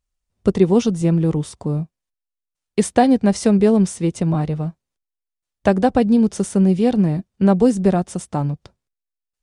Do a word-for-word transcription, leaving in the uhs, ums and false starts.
потревожит землю русскую. И станет на всем белом свете марево. Тогда поднимутся сыны верные, на бой сбираться станут.